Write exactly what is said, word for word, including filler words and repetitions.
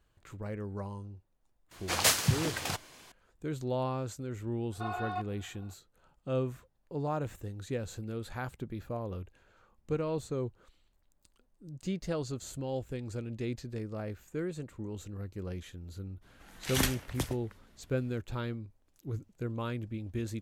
right or wrong for. There is, there's laws and there's rules and there's regulations of a lot of things, yes, and those have to be followed. But also, details of small things on a day-to-day life, there isn't rules and regulations. And so many people spend their time with their mind being busy